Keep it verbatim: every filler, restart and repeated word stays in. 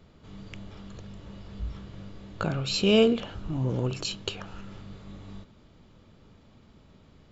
карусель мультики